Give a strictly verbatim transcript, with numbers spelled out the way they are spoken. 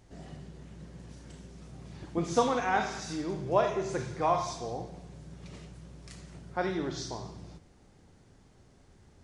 When someone asks you, what is the gospel? How do you respond?